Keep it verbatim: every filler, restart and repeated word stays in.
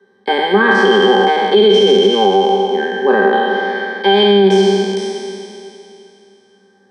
uh, Martin or editing or you know, whatever. And